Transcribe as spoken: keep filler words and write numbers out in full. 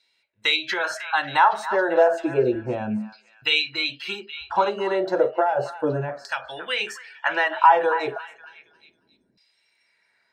They just announced they're investigating him. They they keep putting it into the press for the next couple of weeks, and then either it